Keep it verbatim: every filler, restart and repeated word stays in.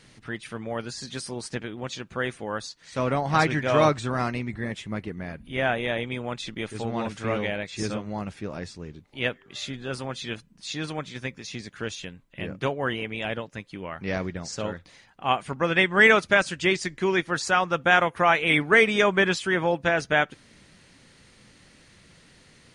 preach for more. This is just a little snippet. We want you to pray for us. So don't hide your go. drugs around Amy Grant. She might get mad. Yeah, yeah. Amy wants you to be a full-blown drug addict. She doesn't so. want to feel isolated. Yep. She doesn't want you to. She doesn't want you to think that she's a Christian. And yep. don't worry, Amy. I don't think you are. Yeah, we don't. So, Sorry. Uh, for Brother Dave Marino, it's Pastor Jason Cooley for Sound the Battle Cry, a radio ministry of Old Paths Baptist.